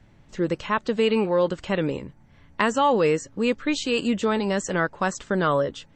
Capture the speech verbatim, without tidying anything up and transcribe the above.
through the captivating world of ketamine. As always, we appreciate you joining us in our quest for knowledge.